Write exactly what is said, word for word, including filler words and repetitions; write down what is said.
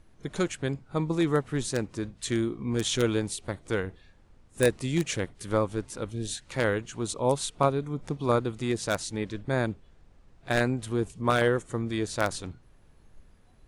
The coachman humbly represented to Monsieur l'Inspecteur that the Utrecht velvet of his carriage was all spotted with the blood of the assassinated man, and with mire from the assassin.